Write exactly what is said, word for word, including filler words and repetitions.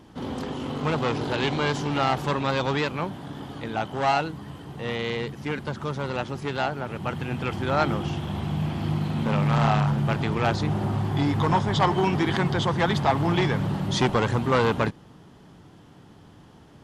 Bueno, pues el socialismo es una forma de gobierno en la cual eh, ciertas cosas de la sociedad las reparten entre los ciudadanos, pero nada en particular, sí. ¿Y conoces algún dirigente socialista, algún líder? Sí, por ejemplo, del partido